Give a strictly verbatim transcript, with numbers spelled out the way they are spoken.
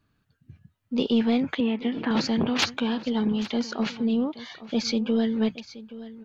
The event created thousands of square kilometers of new residual wet.